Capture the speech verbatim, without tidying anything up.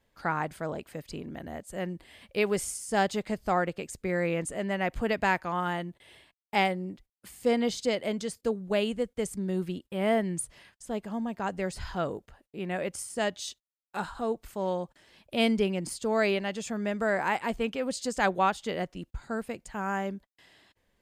cried for like fifteen minutes, and it was such a cathartic experience. And then I put it back on and finished it, and just the way that this movie ends, it's like, oh my God, there's hope. You know, it's such a hopeful ending and story. And I just remember, I, I think it was just, I watched it at the perfect time